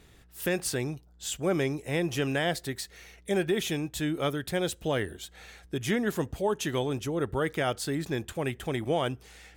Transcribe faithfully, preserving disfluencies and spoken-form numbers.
fencing, swimming, and gymnastics, in addition to other tennis players. The junior from Portugal enjoyed a breakout season in twenty twenty-one,